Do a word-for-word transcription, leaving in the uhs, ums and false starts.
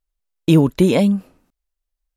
Erodering.